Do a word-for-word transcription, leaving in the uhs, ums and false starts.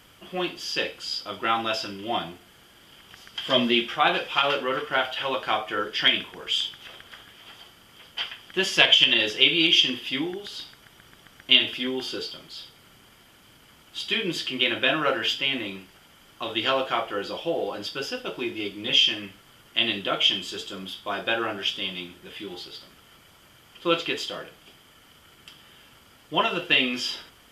point six of ground lesson one from the Private Pilot Rotorcraft Helicopter Training Course. This section is Aviation Fuels and Fuel Systems. Students can gain a better understanding of the helicopter as a whole, and specifically the ignition and induction systems, by better understanding the fuel system. So let's get started. One of the things